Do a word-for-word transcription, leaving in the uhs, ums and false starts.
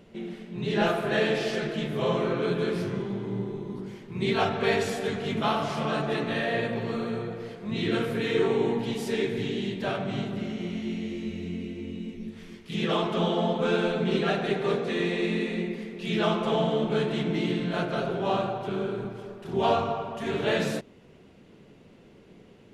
Ni la flèche qui vole de jour, ni la peste qui marche dans la ténèbre, ni le fléau qui sévit à midi. Qu'il en tombe mille à tes côtés, qu'il en tombe dix mille à ta droite, toi tu restes